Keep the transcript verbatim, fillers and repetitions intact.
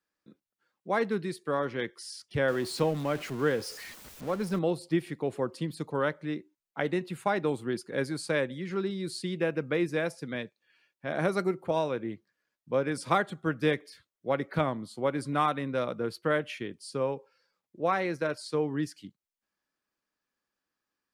Why do these projects carry so much risk? What is the most difficult for teams to correctly identify those risks? As you said, usually you see that the base estimate ha- has a good quality, but it's hard to predict what it comes, what is not in the, the spreadsheet. So why is that so risky?